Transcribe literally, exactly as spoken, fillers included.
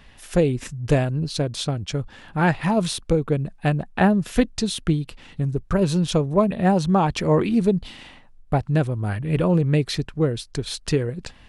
"Faith, then," said Sancho, "I have spoken, and am fit to speak in the presence of one as much, or even... But never mind, it only makes it worse to stir it."